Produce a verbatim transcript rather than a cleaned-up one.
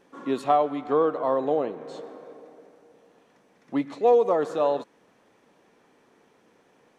is how we gird our loins. We clothe ourselves